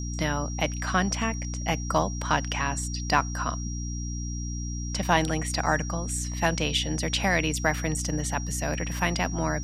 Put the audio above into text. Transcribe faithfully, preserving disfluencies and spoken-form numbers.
know at contact at gulp podcast dot com. To find links to articles, foundations, or charities referenced in this episode, or to find out more